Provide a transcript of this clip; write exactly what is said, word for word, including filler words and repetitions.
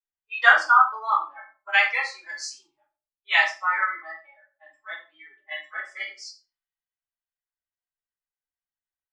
He does not belong there, but I guess you have seen him. He has fiery red hair, and red beard, and red face.